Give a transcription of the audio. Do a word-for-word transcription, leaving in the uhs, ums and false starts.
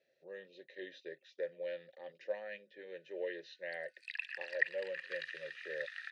room's acoustics than when I'm trying to enjoy a snack I have no intention of sharing.